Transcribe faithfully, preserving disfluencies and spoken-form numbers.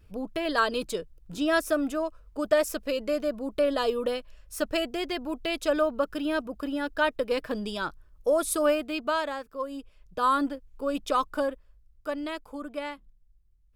बूह्टे लाने च जि'यां समझो कुतै सफेदे दे बूह्टे लाई ओड़े सफेदे दे बूह्टे चलो बकरियां बुकरियां घट्ट गै खंदियां ओह् सोहे दी ब्हारै कोई दांद कोई चौक्खर कन्नै खुर गै